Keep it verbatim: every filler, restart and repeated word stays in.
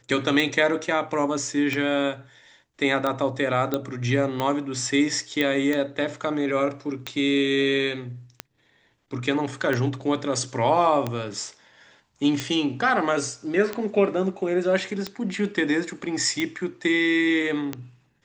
Que eu também quero que a prova seja tenha a data alterada para o dia nove do seis, que aí até fica melhor porque porque não fica junto com outras provas. Enfim, cara, mas mesmo concordando com eles, eu acho que eles podiam ter desde o princípio ter